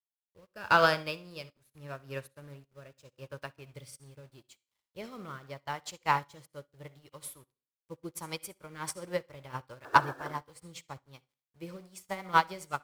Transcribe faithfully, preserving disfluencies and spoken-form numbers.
Lorka ale není jen usměvavý roztomilý tvoreček, je to taky drsný rodič. Jeho mláďata čeká často tvrdý osud. Pokud samici pronásleduje predátor a vypadá to s ní špatně, vyhodí své mládě z vaku